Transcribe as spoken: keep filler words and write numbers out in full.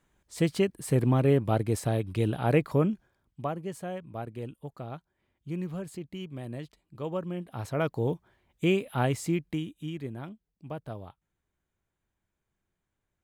ᱥᱮᱪᱮᱫ ᱥᱮᱨᱢᱟᱨᱮ ᱵᱟᱨᱜᱮᱥᱟᱭ ᱜᱮᱞ ᱟᱨᱮ ᱠᱷᱚᱱ ᱵᱟᱨᱜᱮᱥᱟᱭ ᱵᱟᱨᱜᱮᱞ ᱚᱠᱟ ᱤᱭᱩᱱᱤᱣᱮᱨᱥᱤᱴᱤ ᱢᱮᱱᱮᱡᱰᱼᱜᱚᱣᱚᱨᱢᱮᱱᱴ ᱟᱥᱲᱟᱠᱚ ᱮ ᱟᱭ ᱥᱤ ᱴᱤ ᱤ ᱨᱮᱱᱟᱜ ᱵᱟᱛᱟᱣᱟᱜ ?